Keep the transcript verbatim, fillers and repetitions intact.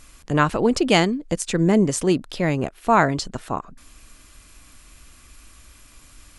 Then off it went again, its tremendous leap carrying it far into the fog.